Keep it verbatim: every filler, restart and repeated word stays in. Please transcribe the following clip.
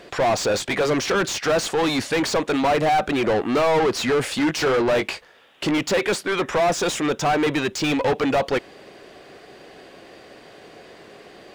process? Because I'm sure it's stressful. You think something might happen. You don't know. It's your future. Like, can you take us through the process from the time maybe the team opened up, like,